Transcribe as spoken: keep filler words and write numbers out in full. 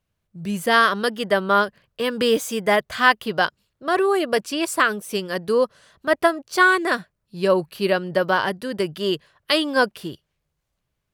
Visa ꯑꯃꯒꯤꯗꯃꯛ ꯑꯦꯝꯕꯦꯁꯤꯗ ꯊꯥꯈꯤꯕ ꯃꯔꯨꯑꯣꯏꯕ ꯆꯦ ꯆꯥꯡꯁꯤꯡ ꯑꯗꯨ ꯃꯇꯝꯆꯥꯅ ꯌꯧꯈꯤꯔꯝꯗꯕ ꯑꯗꯨꯗꯒꯤ ꯑꯩ ꯉꯛꯈꯤ꯫